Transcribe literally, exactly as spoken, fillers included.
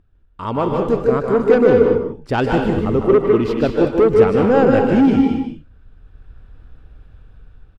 আমার ভাতে কাঁকড় কেন? চালটা কি ভালো করে পরিষ্কার করতে জানো না নাকি?